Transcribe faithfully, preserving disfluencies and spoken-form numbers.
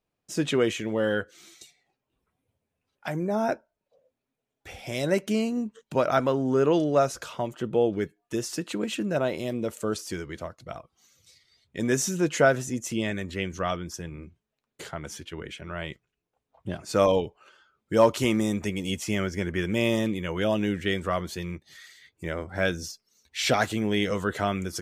situation where I'm not panicking, but I'm a little less comfortable with this situation than I am the first two that we talked about. And this is the Travis Etienne and James Robinson kind of situation, right? Yeah. So we all came in thinking Etienne was going to be the man. You know, we all knew James Robinson, you know, has shockingly overcome this